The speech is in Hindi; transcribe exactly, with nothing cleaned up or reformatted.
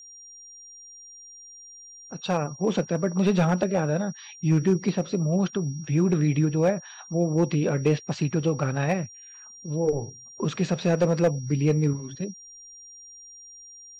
अच्छा, हो सकता है, बट मुझे जहां तक याद है ना, यूट्यूब की सबसे मोस्ट व्यूड वीडियो जो है वो वो थी डेस्पासीटो जो गाना है वो, उसके सबसे ज्यादा मतलब बिलियन में व्यूज थे.